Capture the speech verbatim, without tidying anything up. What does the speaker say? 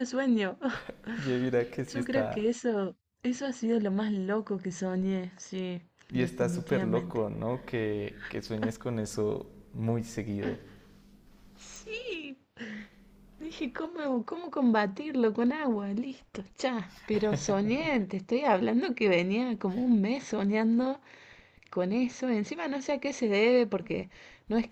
sueño. Yo mira que sí Yo creo está. que eso, eso ha sido lo más loco que soñé, sí, Y está súper definitivamente. loco, ¿no? Que, que sueñes con eso muy seguido. Sí, dije, ¿cómo, cómo combatirlo con agua? Listo, ya. Pero soñé, te estoy hablando que venía como un mes soñando con eso. Encima no sé a qué se debe, porque no es